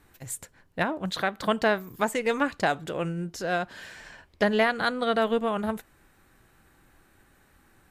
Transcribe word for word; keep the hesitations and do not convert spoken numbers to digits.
fest. Ja, und schreibt drunter, was ihr gemacht habt. Und äh, dann lernen andere darüber und haben